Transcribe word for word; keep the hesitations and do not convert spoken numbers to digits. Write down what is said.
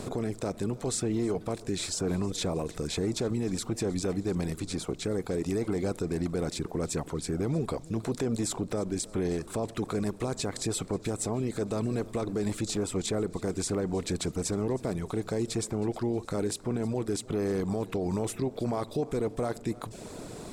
conectate. Nu poți să iei o parte și să renunți cealaltă. Și aici vine discuția vis-a-vis de beneficii sociale, care e direct legată de libera circulație a forței de muncă. Nu putem discuta despre faptul că ne place accesul pe piața unică, dar nu ne plac beneficiile sociale pe care trebuie să le aibă orice cetățean european. Eu cred că aici este un lucru care spune mult despre moto-ul nostru, cum acoperă practic